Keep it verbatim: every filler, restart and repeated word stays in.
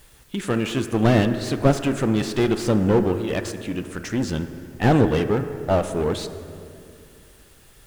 He furnishes the land sequestered from the estate of some noble he executed for treason, and the labor, all forced,